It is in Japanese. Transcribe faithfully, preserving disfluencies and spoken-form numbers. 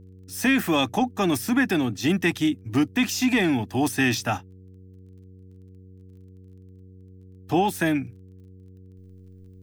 政府は国家のすべての人的・物的資源を統制した。当選。